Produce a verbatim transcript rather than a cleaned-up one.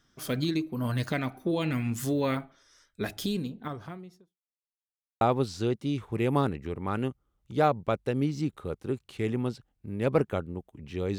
alfajiri kunaonekana kuwa na mvua, lakini Alhamis आव ذٲتی हुریمانہٕ جُرمانہٕ یا بدتمیزی خٲطرٕ کھیلہِ منٛز نٮ۪بر کڑنُک جٲیزٕ